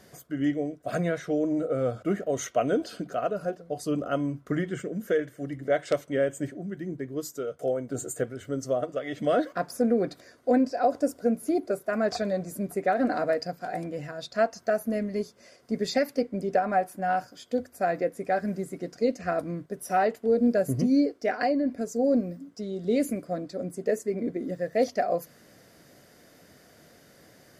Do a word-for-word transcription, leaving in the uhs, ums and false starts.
Bewegungen waren ja schon äh, durchaus spannend, gerade halt auch so in einem politischen Umfeld, wo die Gewerkschaften ja jetzt nicht unbedingt der größte Freund des Establishments waren, sage ich mal. Absolut. Und auch das Prinzip, das damals schon in diesem Zigarrenarbeiterverein geherrscht hat, dass nämlich die Beschäftigten, die damals nach Stückzahl der Zigarren, die sie gedreht haben, bezahlt wurden, dass mhm. die der einen Person, die lesen konnte und sie deswegen über ihre Rechte auf